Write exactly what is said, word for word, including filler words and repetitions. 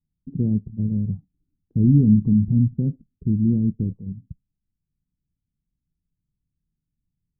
de alto valoro, kaj iom kompensas pri liaj pekoj.